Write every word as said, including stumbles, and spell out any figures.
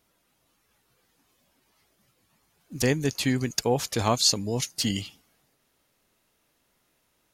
Then the two went off to have some more tea.